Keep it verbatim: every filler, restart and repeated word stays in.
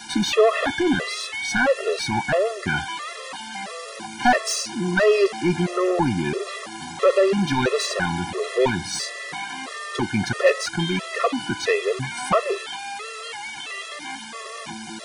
to show happiness, sadness, or anger. Pets may ignore you, but they enjoy the sound of your voice. Talking to pets can be comforting and funny.